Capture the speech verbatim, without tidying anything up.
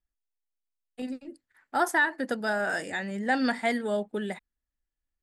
يعني اه ساعات بتبقى يعني اللمة حلوة وكل